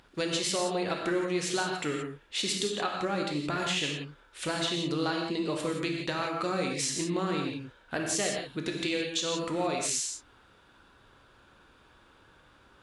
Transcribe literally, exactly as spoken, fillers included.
When she saw my uproarious laughter, she stood upright in passion, flashing the lightning of her big dark eyes in mine, and said with a tear-choked voice,